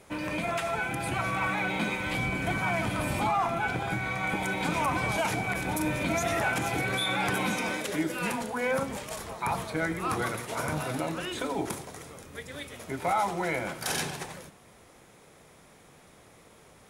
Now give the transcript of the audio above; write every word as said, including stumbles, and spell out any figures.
If you win, I'll tell you where to find the number two. If I win,